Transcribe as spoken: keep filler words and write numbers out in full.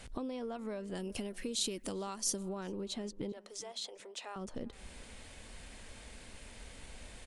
Only a lover of them can appreciate the loss of one which has been a possession from childhood.